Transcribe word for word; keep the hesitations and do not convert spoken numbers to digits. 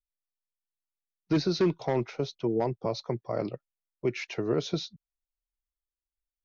This is in contrast to one-pass compiler, which traverses